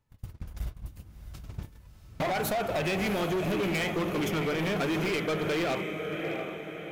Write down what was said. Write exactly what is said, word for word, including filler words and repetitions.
हमारे साथ अजय जी मौजूद हैं जो न्याय कोर्ट कमिश्नर बने हैं। अजय जी एक बार बताइए आप।